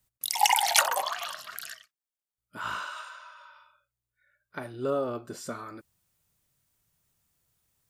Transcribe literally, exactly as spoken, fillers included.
I love the sound.